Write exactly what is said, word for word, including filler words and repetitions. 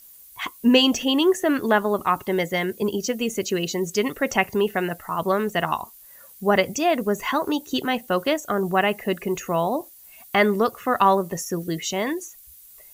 maintaining some level of optimism in each of these situations didn't protect me from the problems at all. What it did was help me keep my focus on what I could control and look for all of the solutions